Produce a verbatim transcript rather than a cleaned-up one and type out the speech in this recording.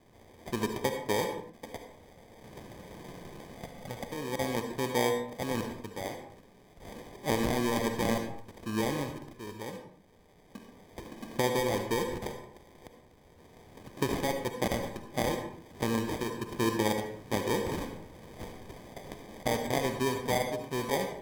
to the cockpit. Okay, run the cable coming to the back. And now you want to grab the end of the cable. Hold it like this. Push up the top out and then push the cable like this. I'll try to do a flat the cable.